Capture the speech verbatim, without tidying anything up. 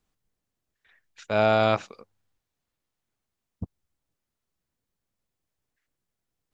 ف